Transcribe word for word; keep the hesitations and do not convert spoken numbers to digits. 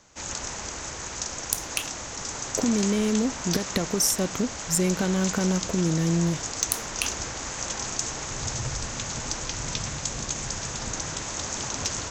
kkumi n'emu gattako ssatu zenkanankana kkumi na nnya.